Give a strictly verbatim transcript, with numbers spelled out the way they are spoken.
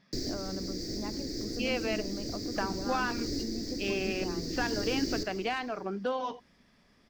uh, nebo nějakým způsobem se zajímají o to, San Juan, eh, San Lorenzo, Altamirano, Rondó,